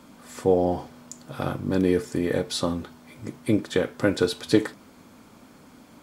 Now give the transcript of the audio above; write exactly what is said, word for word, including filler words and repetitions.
for uh, many of the Epson inkjet printers, particularly